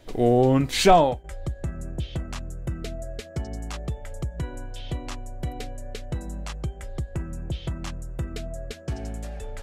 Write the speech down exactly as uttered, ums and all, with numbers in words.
und ciao.